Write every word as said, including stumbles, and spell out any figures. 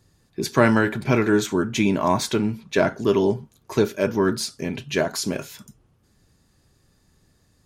His primary competitors were Gene Austin, Jack Little, Cliff Edwards, and Jack Smith.